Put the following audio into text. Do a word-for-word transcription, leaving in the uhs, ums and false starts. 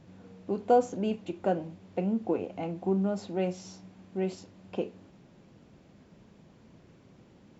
Lotus Leaf Chicken Png Kueh and Glutinous Rice Rice Cake